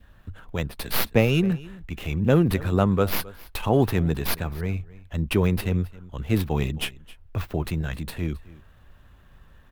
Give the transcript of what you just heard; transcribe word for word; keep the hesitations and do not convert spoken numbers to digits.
went to Spain, became known to Columbus, told him the discovery, and joined him on his voyage of fourteen ninety-two.